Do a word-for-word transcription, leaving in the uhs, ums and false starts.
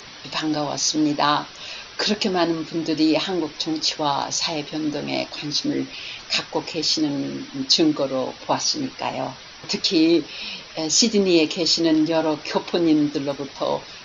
반가웠습니다. 그렇게 많은 분들이 한국 정치와 사회 변동에 관심을 갖고 계시는 증거로 보았으니까요. 특히 시드니에 계시는 여러 교포님들로부터